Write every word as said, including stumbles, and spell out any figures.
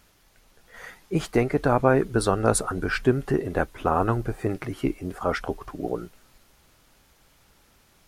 Ich denke dabei besonders an bestimmte in der Planung befindliche Infrastrukturen.